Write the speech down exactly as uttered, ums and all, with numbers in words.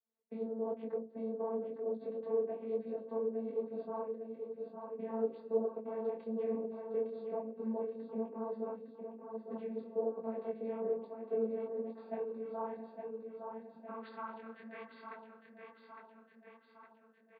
Logical, logical, digital behavior, behavior, side, behavior, spoke by taking you, stop the models in Gaza, the Jews spoke by taking Arabs, believe, accept, desire, outside of the outside of the outside of the outside of the outside of the